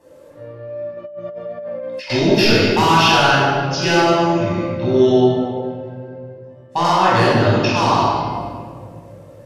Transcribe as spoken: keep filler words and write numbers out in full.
楚水巴山江雨多，巴人能唱